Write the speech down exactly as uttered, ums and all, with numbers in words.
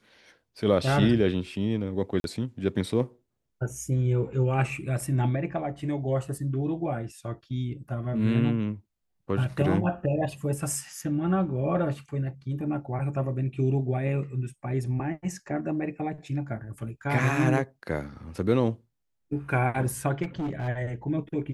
Sei lá, Cara, Chile, Argentina, alguma coisa assim? Já pensou? assim, eu, eu acho, assim, na América Latina eu gosto, assim, do Uruguai, só que eu tava vendo Hum, pode até uma crer. matéria, acho que foi essa semana agora, acho que foi na quinta, na quarta, eu tava vendo que o Uruguai é um dos países mais caros da América Latina, cara. Eu falei, caramba, Caraca, não sabia não. o caro, só que aqui, é, como eu tô aqui